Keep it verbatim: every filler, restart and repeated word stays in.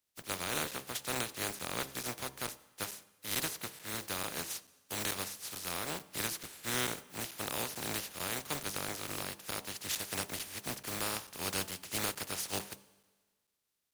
Mittlerweile habe ich auch verstanden durch die ganze Arbeit mit diesem Podcast, dass jedes Gefühl da ist, um dir was zu sagen. Jedes Gefühl nicht von außen in dich reinkommt. Wir sagen so leichtfertig, die Chefin hat mich wütend gemacht oder die Klimakatastrophe